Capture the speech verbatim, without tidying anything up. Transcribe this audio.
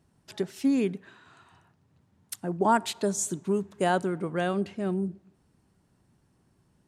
To feed, I watched as the group gathered around him.